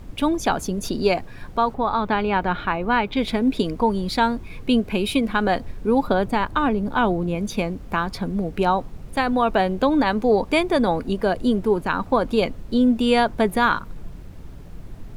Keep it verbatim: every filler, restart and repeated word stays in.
中小型企业，包括澳大利亚的海外制成品供应商，并培训他们如何在二零二五年前达成目标。在墨尔本东南部 Dandenong 一个印度杂货店 India Bazaar。